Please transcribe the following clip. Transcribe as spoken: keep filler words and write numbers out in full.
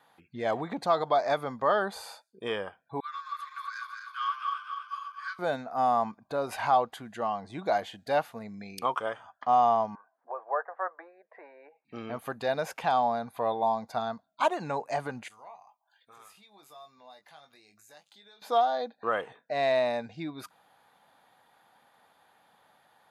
Yeah, we could talk about Evan Burse. Yeah. Who Evan um does how-to drawings. You guys should definitely meet. Okay. Um was working for B E T mm-hmm. and for Dennis Cowan for a long time. I didn't know Evan draw. Because he was on like kind of the executive side. Right. And he was